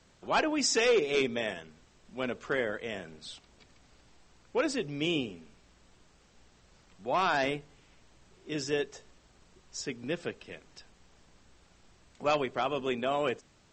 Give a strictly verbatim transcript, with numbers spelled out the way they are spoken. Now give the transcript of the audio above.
Why do we say amen when a prayer ends? What does it mean? Why is it significant? Well, we probably know it's